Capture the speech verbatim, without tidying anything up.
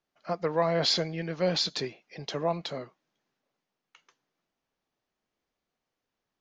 at the Ryerson University in Toronto.